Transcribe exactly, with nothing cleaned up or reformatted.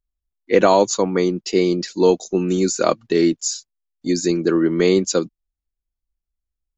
It also maintained local news updates using the remains of